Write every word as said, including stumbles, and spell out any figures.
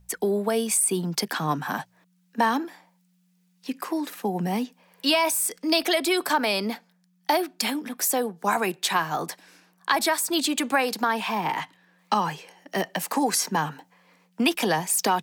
always seemed to calm her. Ma'am, you called for me? Yes, Nicola, do come in. Oh, don't look so worried, child. I just need you to braid my hair. Aye, uh, of course, ma'am. Nicola started